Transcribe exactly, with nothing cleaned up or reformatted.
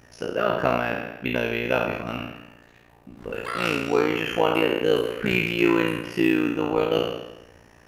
So that'll come at, you know, that'll be fun. But anyway, just want to get the preview into the world of